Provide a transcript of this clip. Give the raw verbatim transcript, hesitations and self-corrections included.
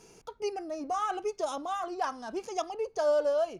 ก็นี่มันในบ้านแล้วพี่เจออาม่าหรือยังอ่ะพี่ก็ยังไม่ได้เจอเลย